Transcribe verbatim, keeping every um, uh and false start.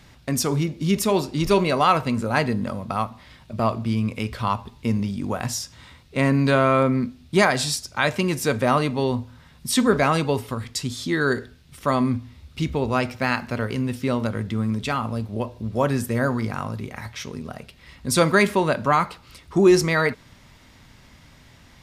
And so he he told he told me a lot of things that I didn't know about about being a cop in the U S And um, yeah, it's just I think it's a valuable, super valuable for to hear from people like that that are in the field, that are doing the job. Like what what is their reality actually like? And so I'm grateful that Brock, who is married,